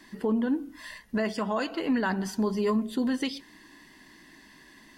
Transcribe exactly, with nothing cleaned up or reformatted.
gefunden, welche heute im Landesmuseum zu besichtigen sind.